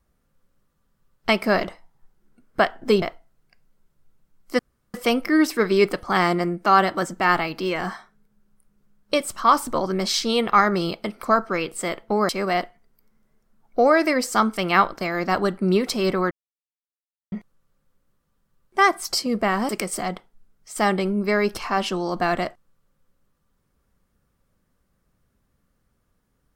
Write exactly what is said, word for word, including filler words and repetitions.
I could, but they did. The thinkers reviewed the plan and thought it was a bad idea. It's possible the machine army incorporates it or to it. Or there's something out there that would mutate or... That's too bad, Jessica said, sounding very casual about it.